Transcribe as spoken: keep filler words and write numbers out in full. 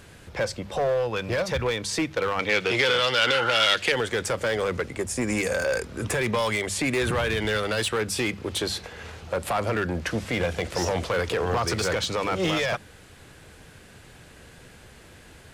pesky pole and yeah. Ted Williams seat that are on here. You got it on there. I know uh, our camera's got a tough angle here, but you can see the, uh, the Teddy Ballgame seat is right in there, the nice red seat, which is at five hundred two feet, I think, from home plate. I can't remember. Lots of discussions on that. Yeah.